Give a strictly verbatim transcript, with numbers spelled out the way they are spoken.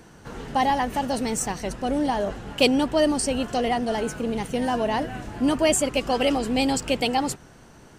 Para lanzar dos mensajes. Por un lado, que no podemos seguir tolerando la discriminación laboral. No puede ser que cobremos menos, que tengamos